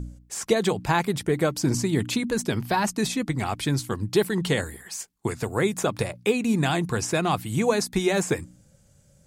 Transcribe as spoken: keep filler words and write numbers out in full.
Schedule package pickups and see your cheapest and fastest shipping options from different carriers, with rates up to eighty-nine percent off U S P S and